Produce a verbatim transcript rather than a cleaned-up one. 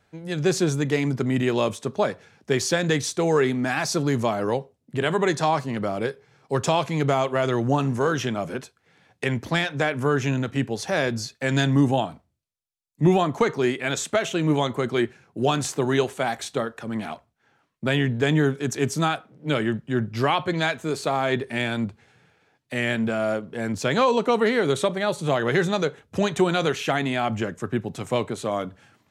You know, this is the game that the media loves to play. They send a story massively viral, get everybody talking about it, or talking about rather one version of it, and plant that version into people's heads and then move on. Move on quickly, and especially move on quickly once the real facts start coming out. Then you're, then you're, it's, it's not, no, you're, you're dropping that to the side and, and, uh, and saying, oh, look over here, there's something else to talk about. Here's another, point to another shiny object for people to focus on.